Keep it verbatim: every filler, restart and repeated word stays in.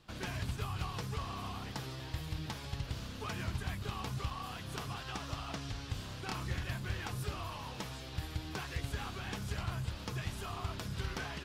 It's not alright when you take the rights of another. How can it be assumed that these savages deserve to remain?